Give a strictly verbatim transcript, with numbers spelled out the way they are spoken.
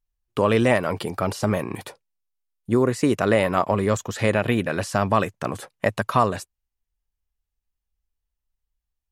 Tuo oli Leenankin kanssa mennyt. Juuri siitä Leena oli joskus heidän riidellessään valittanut, että Kalles